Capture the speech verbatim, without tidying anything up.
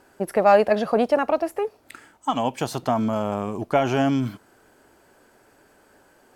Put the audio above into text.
stranické vlády. Takže chodíte na protesty? Áno, občas sa tam ukážem.